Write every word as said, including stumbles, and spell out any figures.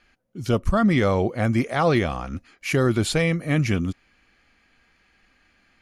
The Premio and the Allion share the same engines.